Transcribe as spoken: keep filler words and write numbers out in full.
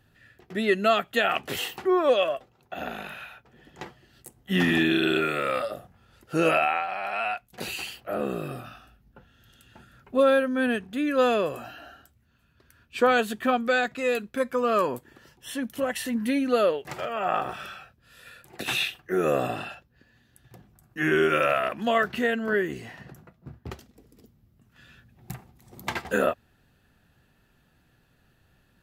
being knocked out. Yeah. Wait a minute, D-Lo tries to come back in. Piccolo suplexing D-Lo. Yeah, Mark Henry. Uh.